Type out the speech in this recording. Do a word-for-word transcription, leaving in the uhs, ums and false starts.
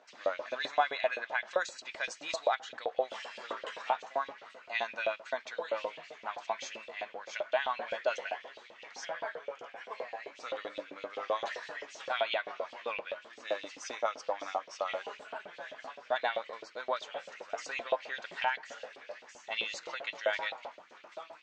Right. And the reason why we edited the pack first is because these will actually go over the platform, and the printer will malfunction and or shut down when it does that. So do we need to move it at all? Uh, yeah, we will, a little bit. Yeah, you can see how it's going outside. Right now, it was, it was right. So you go up here to pack, and you just click and drag it.